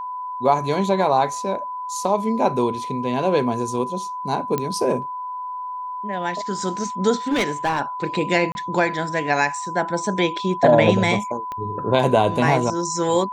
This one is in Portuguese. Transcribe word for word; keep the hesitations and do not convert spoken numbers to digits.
Guardiões da Galáxia, só Vingadores, que não tem nada a ver, mas as outras, né? Podiam ser. Não, acho que os outros dos primeiros dá, porque Guard- Guardiões da Galáxia dá pra saber que É, também, dá pra né? saber. Verdade, tem Mas razão. os outros.